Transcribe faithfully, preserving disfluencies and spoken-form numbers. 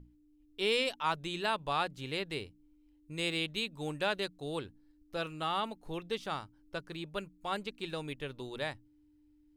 एह् आदिलाबाद जिले दे नेरेडीगोंडा दे कोल तरनाम खुर्द शा तकरीबन पंज किलोमीटर दूर ऐ।